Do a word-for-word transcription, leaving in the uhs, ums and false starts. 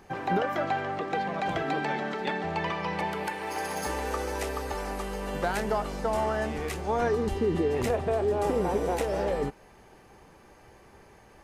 No, sir. Put this one up on the perfect. Yep. Van got stolen. What? You too did. You too did.